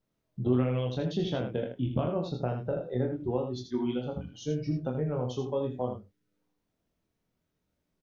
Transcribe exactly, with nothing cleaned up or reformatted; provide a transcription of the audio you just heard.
Durant els anys seixanta i part dels setanta era habitual distribuir les aplicacions juntament amb el seu codi font.